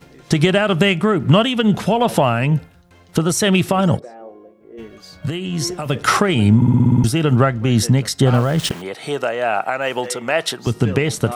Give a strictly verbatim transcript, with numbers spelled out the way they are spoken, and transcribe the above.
to get out of their group, not even qualifying for the semi-final. These are the cream, New Zealand rugby's next generation, yet here they are, unable to match it with the best that